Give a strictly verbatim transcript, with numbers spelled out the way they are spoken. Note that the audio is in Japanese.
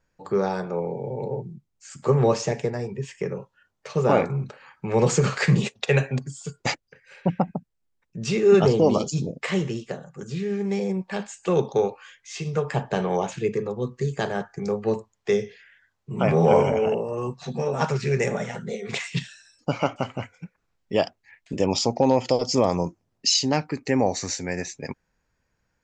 僕は、あの、すっごい申し訳ないんですけど、登はい。山、ものすごく苦手なんです。10あ、年に1そうなんですね。回でいいかなと。じゅうねん経つと、こう、しんどかったのを忘れて登っていいかなって登って、はいはいはいはいはい。もう、ここあとじゅうねんはやんねえ、みたいいや、でもそこの二つは、あの、しなくてもおすすめですね。